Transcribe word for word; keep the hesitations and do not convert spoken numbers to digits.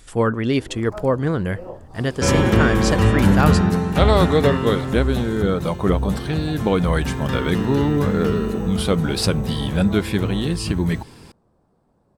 afford relief to your poor milliner, and at the same time set free thousands. Alors, good old boys, bienvenue dans Couleur Country, Bruno Richmond avec vous. Euh, nous sommes le samedi vingt-deux février, si vous m'écoutez.